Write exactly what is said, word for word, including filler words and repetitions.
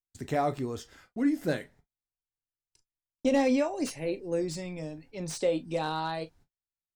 the calculus. What do you think? You know, you always hate losing an in-state guy.